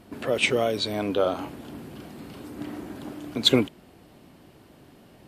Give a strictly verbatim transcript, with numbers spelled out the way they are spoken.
Pressurize and uh, it's going to